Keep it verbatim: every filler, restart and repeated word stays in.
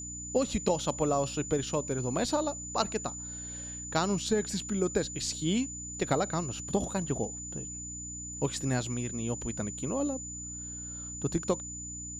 Όχι τόσα πολλά όσο οι περισσότεροι εδώ μέσα, αλλά αρκετά. Κάνουν σεξ στις πιλωτές. Ισχύει και καλά κάνουν. Το έχω κάνει κι εγώ. Όχι στη Νέα Σμύρνη όπου ήταν εκείνο, αλλά το TikTok